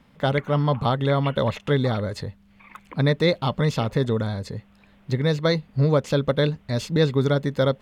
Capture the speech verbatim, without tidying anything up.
કાર્યક્રમમાં ભાગ લેવા માટે ઓસ્ટ્રેલિયા આવ્યા છે અને તે આપણી સાથે જોડાયા છે. જિગ્નેશભાઈ, હું વત્સલ પટેલ એસબીએસ ગુજરાતી તરફ